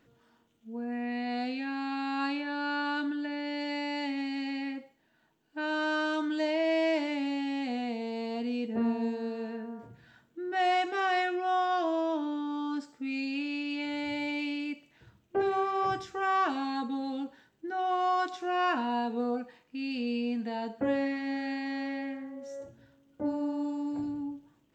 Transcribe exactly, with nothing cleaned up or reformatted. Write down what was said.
Way I am led, I'm led in earth. May my wrongs create no trouble, no trouble in that breast.